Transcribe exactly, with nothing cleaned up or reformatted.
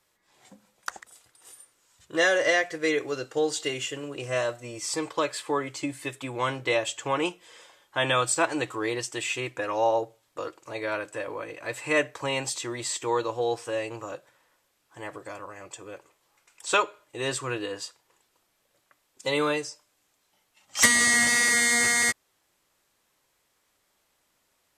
Now to activate it with a pull station, we have the Simplex forty-two fifty-one dash twenty. I know it's not in the greatest of shape at all, but I got it that way. I've had plans to restore the whole thing, but I never got around to it. So, it is what it is. Anyways.